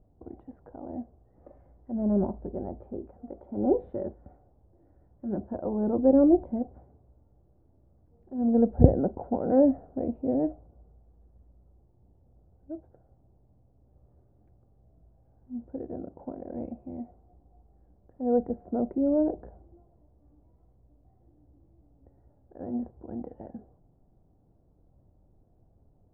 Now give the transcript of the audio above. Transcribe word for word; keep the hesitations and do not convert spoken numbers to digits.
Gorgeous color. And then I'm also going to take the Tenacious. I'm going to put a little bit on the tip. And I'm going to put it in the corner right here. Oops. And put it in the corner right here. Kind of like a smoky look. And then just blend it in.